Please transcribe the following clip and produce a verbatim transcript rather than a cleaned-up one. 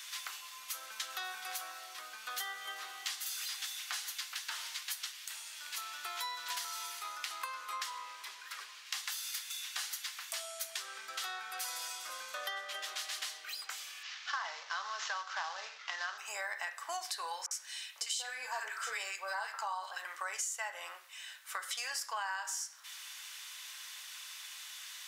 Crowley, and I'm here at Cool Tools to show you how to create what I call an embrace setting for fused glass